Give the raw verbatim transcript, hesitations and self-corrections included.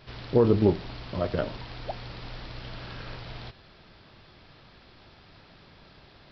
or the blue. I like that one.